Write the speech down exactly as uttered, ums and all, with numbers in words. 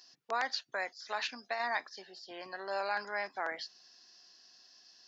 Widespread slash and burn activity in the lowland rainforest.